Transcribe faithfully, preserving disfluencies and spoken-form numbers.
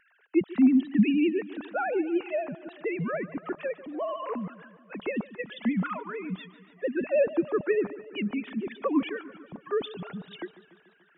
It seems to me that society has the same right to protect law against extreme outrage as it has to forbid indecent exposure of personal